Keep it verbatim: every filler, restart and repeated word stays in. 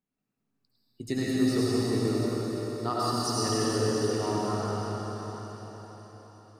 He didn't feel so comfortable, not since he had heard the drama.